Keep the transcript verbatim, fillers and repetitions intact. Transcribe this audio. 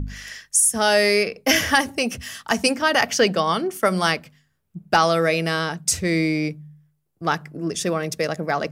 So I think I think I'd actually gone from like ballerina to like literally wanting to be like a rally